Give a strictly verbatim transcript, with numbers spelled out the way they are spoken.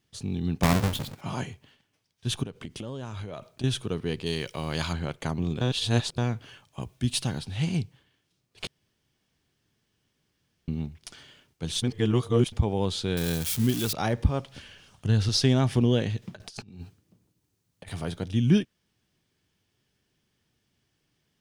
sådan i min barndom, så sådan, nej, det skulle da blive glad, jeg har hørt, det skulle da virke, og jeg har hørt gamle Shasta og Big Stack, og sådan, hey, det kan... Balsmint skal lukke godt på vores øh, familiers iPod, og det har jeg så senere fundet ud af, at sådan, jeg kan faktisk godt lide lyd.